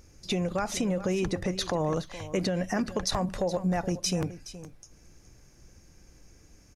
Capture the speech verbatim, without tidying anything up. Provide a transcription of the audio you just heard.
d'une raffinerie de pétrole et d'un important port maritime.